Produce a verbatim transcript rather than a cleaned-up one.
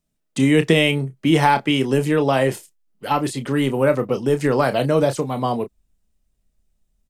do your thing, be happy, live your life, obviously grieve or whatever, but live your life. I know that's what my mom would